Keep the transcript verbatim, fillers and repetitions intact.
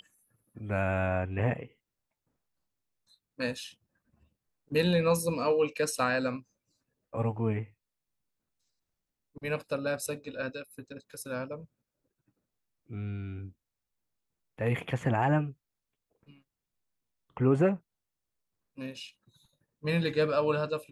ده النهائي. ماشي. مين اللي نظم أول كأس عالم؟ اوروجواي. مين أكتر لاعب سجل أهداف في تاريخ كأس العالم؟ مم. تاريخ كأس العالم. مم. كلوزا. ماشي. مين اللي جاب أول هدف